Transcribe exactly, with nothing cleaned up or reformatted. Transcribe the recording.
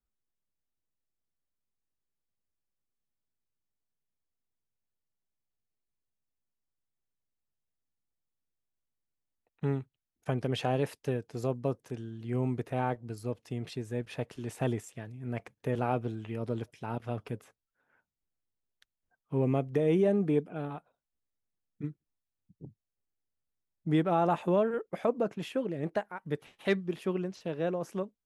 إمم. فأنت مش عارف ت تضبّط اليوم بتاعك بالضبط يمشي إزاي بشكل سَلِس يعني، إنك تلعب الرياضة اللي بتلعبها وكده. هو مبدئيًا بيبقى إمم. بيبقى على حوار حُبّك للشغل، يعني أنت ع بتحب الشغل اللي أنت شغّاله أصلًا؟